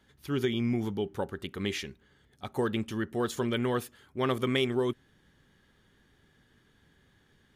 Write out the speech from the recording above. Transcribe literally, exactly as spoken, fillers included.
through the Immovable Property Commission. According to reports from the north, one of the main roads